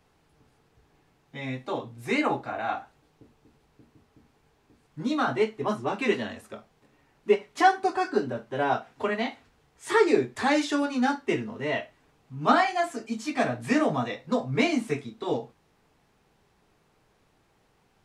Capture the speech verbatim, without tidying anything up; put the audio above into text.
えっとゼロからにまでってまず分けるじゃないですか。でちゃんと書くんだったらこれね左右対称になってるのでマイナスいちからゼロまでの面積と